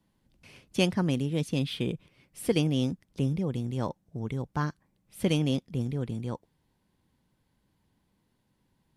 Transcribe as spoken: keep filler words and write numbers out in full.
健康美丽热线是四零零零六零六五六八四零零零六零六。